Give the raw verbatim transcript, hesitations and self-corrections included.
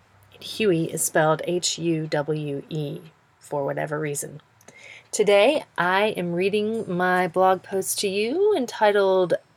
Huey is spelled H U W E for whatever reason. Today I am reading my blog post to you entitled